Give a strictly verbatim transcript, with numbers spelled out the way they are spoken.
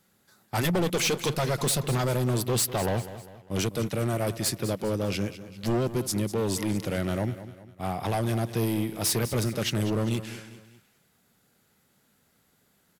A nebolo to všetko tak, ako sa to na verejnosť dostalo, že ten tréner, aj ty si teda povedal, že vôbec nebol zlým trénerom a hlavne na tej asi reprezentačnej úrovni.